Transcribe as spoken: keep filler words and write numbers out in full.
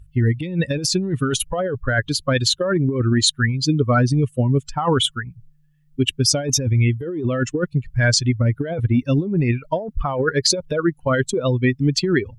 Here again, Edison reversed prior practice by discarding rotary screens and devising a form of tower screen, which besides having a very large working capacity by gravity, eliminated all power except that required to elevate the material.